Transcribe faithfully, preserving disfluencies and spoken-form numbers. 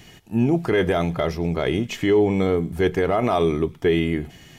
Nu credeam că ajung aici, fiu un veteran al luptei